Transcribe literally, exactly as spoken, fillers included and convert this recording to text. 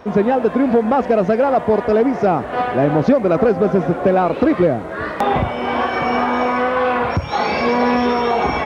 En señal de triunfo, Máscara Sagrada por Televisa. La emoción de la tres veces estelar Triple A.